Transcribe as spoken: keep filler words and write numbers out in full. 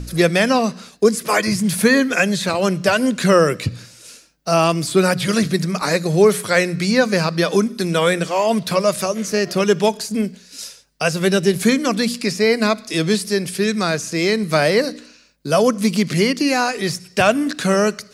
wir Männer uns mal diesen Film anschauen, Dunkirk. Ähm, so natürlich mit dem alkoholfreien Bier. Wir haben ja unten einen neuen Raum, toller Fernseher, tolle Boxen. Also wenn ihr den Film noch nicht gesehen habt, ihr müsst den Film mal sehen, weil laut Wikipedia ist Dunkirk